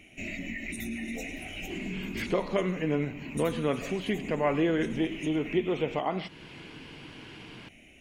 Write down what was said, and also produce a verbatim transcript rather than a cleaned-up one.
Stockholm in den neunzehnhundertfünfzig, da war Levi Petrus der Veranstalter.